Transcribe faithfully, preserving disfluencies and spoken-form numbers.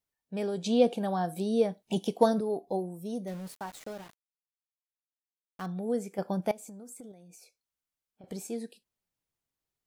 Melodia que não havia e que, quando ouvida, nos faz chorar. A música acontece no silêncio. É preciso que